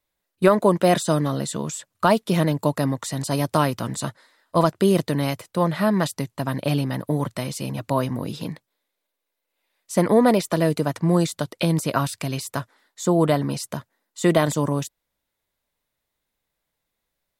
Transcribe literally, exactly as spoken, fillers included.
Jonkun persoonallisuus, kaikki hänen kokemuksensa ja taitonsa ovat piirtyneet tuon hämmästyttävän elimen uurteisiin ja poimuihin. Sen uumenista löytyvät muistot ensiaskelista, suudelmista, sydänsuruista